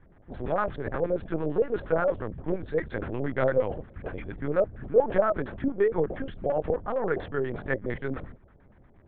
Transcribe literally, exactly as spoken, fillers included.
Lots of elements to the latest styles from Queen six and Louis Gardot. Need a tune-up? No job is too big or too small for our experienced technicians.